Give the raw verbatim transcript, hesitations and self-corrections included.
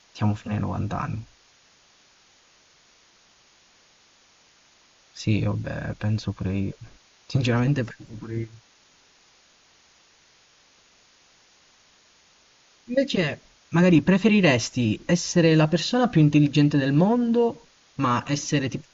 Siamo fino ai novanta anni. Sì, vabbè, penso pure io. Sinceramente penso pure io. Invece, magari preferiresti essere la persona più intelligente del mondo, ma essere tipo